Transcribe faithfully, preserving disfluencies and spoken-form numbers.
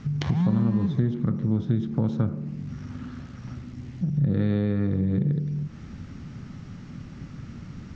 Estou falando a vocês para que vocês possam é,